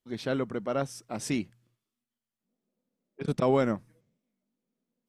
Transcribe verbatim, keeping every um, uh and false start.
que ya lo preparás así. Eso está bueno.